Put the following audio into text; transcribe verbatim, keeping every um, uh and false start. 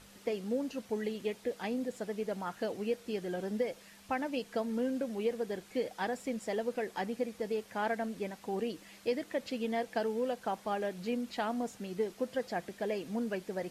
மூன்று புள்ளி எட்டு ஐந்து சதவீதமாக உயர்த்தியதிலிருந்து பணவீக்கம் மீண்டும் உயர்வதற்கு அரசின் செலவுகள் அதிகரித்ததே காரணம் என கூறி எதிர்க்கட்சியினர் கருவூல காப்பாளர் ஜிம் சாமஸ் மீது குற்றச்சாட்டுக்களை முன்வைத்து வருகிறார்.